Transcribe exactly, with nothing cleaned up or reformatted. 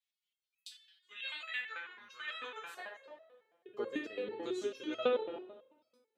Vogliamo rendere un gioiello perfetto? E poi vedremo cosa succederà dopo.